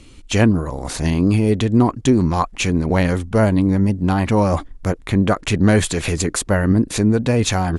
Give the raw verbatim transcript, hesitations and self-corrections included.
General thing, he did not do much in the way of burning the midnight oil, but conducted most of his experiments in the daytime.